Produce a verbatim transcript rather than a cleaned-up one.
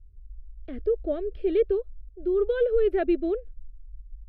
এত কম খেলে তো দুর্বল হয়ে যাবি, বোন।